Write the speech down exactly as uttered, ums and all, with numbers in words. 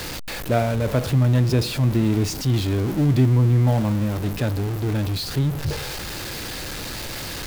la, la patrimonialisation des vestiges ou des monuments dans le meilleur des cas de, de l'industrie.